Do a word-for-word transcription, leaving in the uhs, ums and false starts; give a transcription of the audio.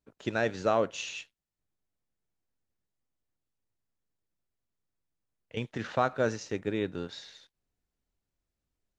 Knives Out. Entre Facas e Segredos.